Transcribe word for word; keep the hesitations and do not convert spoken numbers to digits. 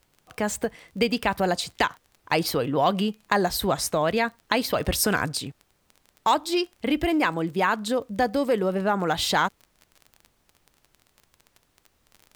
podcast dedicato alla città, ai suoi luoghi, alla sua storia, ai suoi personaggi. Oggi riprendiamo il viaggio da dove lo avevamo lasciato